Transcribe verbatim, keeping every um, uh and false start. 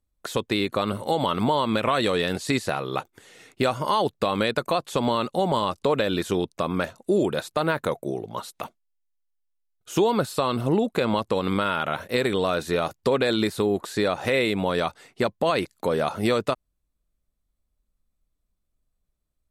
eksotiikan oman maamme rajojen sisällä ja auttaa meitä katsomaan omaa todellisuuttamme uudesta näkökulmasta. Suomessa on lukematon määrä erilaisia todellisuuksia, heimoja ja paikkoja, joita